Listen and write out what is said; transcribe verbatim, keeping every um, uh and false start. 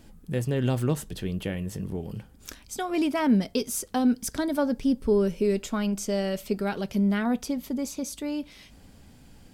there's no love lost between Jones and Rawn. It's not really them. It's um, it's kind of other people who are trying to figure out like a narrative for this history.